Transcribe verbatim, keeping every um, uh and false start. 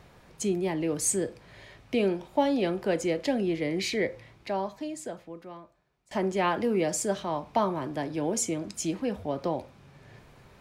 纪念六四，并欢迎各界正义人士着黑色服装参加六月四号傍晚的游行集会活动。